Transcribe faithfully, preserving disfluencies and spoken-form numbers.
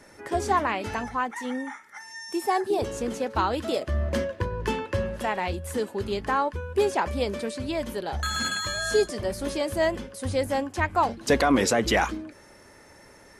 刻下来当花茎。第三片先切薄一点，再来一次蝴蝶刀，变小片就是叶子了。细致的苏先生，苏先生加工，这敢袂使食。